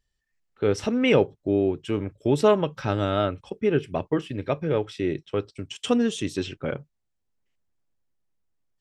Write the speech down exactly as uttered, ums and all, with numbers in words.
그 산미 없고 좀 고소한 맛 강한 커피를 좀 맛볼 수 있는 카페가 혹시 저한테 좀 추천해 줄 수 있으실까요?